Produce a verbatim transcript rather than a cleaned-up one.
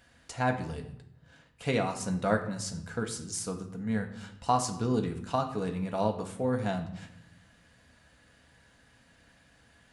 tabulated, chaos and darkness and curses, so that the mere possibility of calculating it all beforehand